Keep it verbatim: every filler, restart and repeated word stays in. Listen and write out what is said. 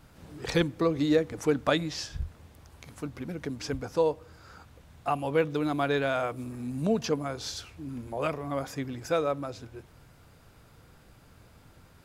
ejemplo, guía, que fue El País, que fue el primero que se empezó a mover de una manera mucho más moderna, más civilizada, más...